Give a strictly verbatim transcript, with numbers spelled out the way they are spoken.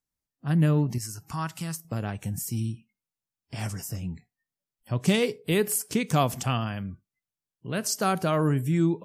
I know this is a podcast, but I can see everything. Okay, it's kickoff time. Let's start our review